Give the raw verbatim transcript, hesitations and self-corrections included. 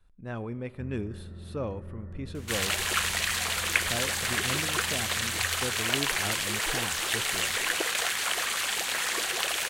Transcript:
Now we make a noose, so from a piece of rope, tie it to the end of the shaft and spread the loop out in the path this way.